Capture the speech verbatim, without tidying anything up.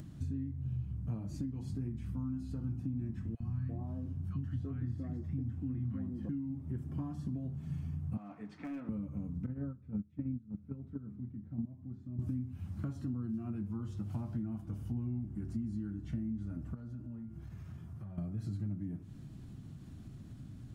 See, uh, single stage furnace, seventeen inch wide, wide filter size sixteen twenty by two, if possible. Uh, it's kind of a, a bear to change the filter. If we could come up with something, customer not adverse to popping off the flue, it's easier to change than presently. Uh, this is going to be a